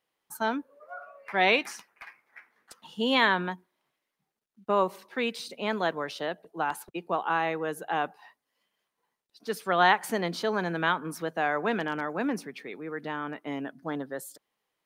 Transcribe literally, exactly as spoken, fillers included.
Awesome, right? Ham both preached and led worship last week while I was up just relaxing and chilling in the mountains with our women on our women's retreat. We were down in Buena Vista.